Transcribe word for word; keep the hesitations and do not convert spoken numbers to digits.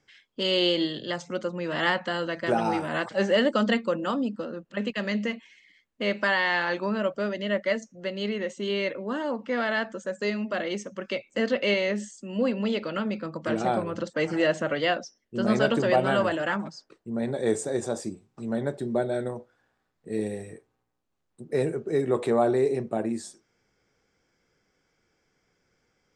el- las frutas muy baratas, la carne muy Claro, barata. Es, es de contra económico. Prácticamente eh, para algún europeo venir acá es venir y decir, wow, qué barato, o sea, estoy en un paraíso, porque es, re- es muy, muy económico en comparación con claro. otros países ya desarrollados. Entonces nosotros Imagínate un todavía no lo banano. valoramos. Imagina, es, es así. Imagínate un banano, eh, eh, eh, lo que vale en París